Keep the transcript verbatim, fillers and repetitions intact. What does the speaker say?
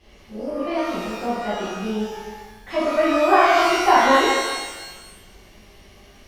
แม่เห็นตรงกับดีใครจะไปรู้ว่าเขาคิดแบบนั้น